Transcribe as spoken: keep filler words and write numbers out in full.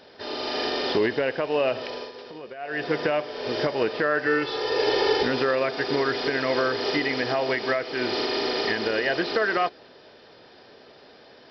So we've got a couple of, couple of batteries hooked up, a couple of chargers. There's our electric motor spinning over, feeding the Hellwig brushes. And uh, yeah, this started off